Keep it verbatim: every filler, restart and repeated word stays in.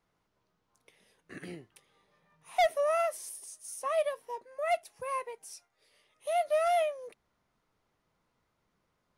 I've lost sight of the white rabbit, and I'm